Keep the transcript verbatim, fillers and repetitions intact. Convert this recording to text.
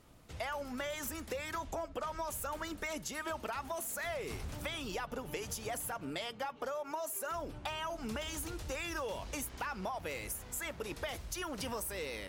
É um mês inteiro com promoção imperdível pra você. Vem e aproveite essa mega promoção. É o mês inteiro. Está Móveis, sempre pertinho de você.